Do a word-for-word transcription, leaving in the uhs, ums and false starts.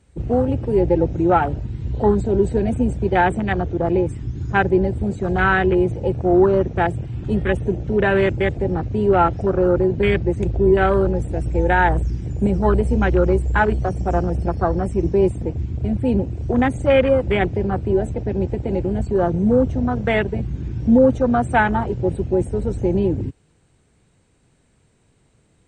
público y desde lo privado, con soluciones inspiradas en la naturaleza, jardines funcionales, ecohuertas, infraestructura verde alternativa, corredores verdes, el cuidado de nuestras quebradas, mejores y mayores hábitats para nuestra fauna silvestre, en fin, una serie de alternativas que permite tener una ciudad mucho más verde, mucho más sana y por supuesto sostenible.